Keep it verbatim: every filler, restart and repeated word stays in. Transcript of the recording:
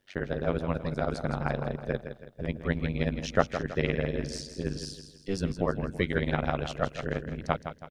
Sure, that was one of the things I was going to highlight, that I think bringing in structured data is is is important, and figuring out how to structure it. And you talk